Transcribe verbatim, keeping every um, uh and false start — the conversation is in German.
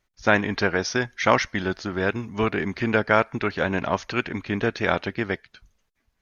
Sein Interesse, Schauspieler zu werden, wurde im Kindergarten durch einen Auftritt im Kindertheater geweckt.